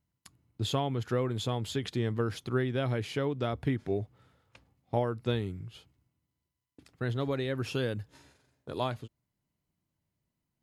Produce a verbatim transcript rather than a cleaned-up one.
the psalmist wrote in Psalm sixty and verse three, "Thou hast showed thy people hard things." Friends, nobody ever said that life was